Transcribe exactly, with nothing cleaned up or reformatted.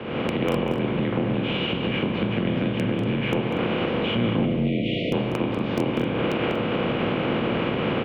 Java i również tysiąc dziewięćset dziewięćdziesiąt, czy również są procesory